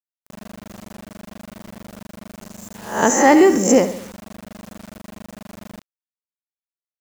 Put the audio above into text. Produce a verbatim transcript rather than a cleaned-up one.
а салют где